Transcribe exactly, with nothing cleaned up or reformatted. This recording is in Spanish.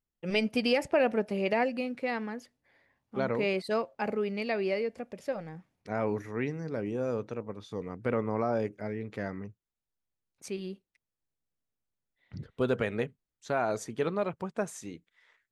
¿Mentirías para proteger a alguien que amas, Claro, aunque eso arruine la vida de otra persona? arruine la vida de otra persona, pero no la de alguien que ame. Sí, Pues depende. O sea, si quiero una respuesta, sí.